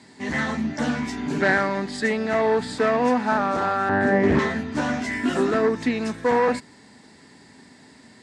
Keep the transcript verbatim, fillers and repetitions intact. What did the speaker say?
Bouncing oh so high, floating for